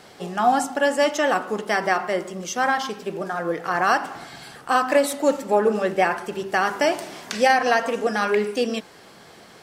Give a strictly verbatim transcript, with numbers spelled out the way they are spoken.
nouăsprezece, la Curtea de Apel Timișoara și Tribunalul Arad, a crescut volumul de activitate, iar la Tribunalul Timișoara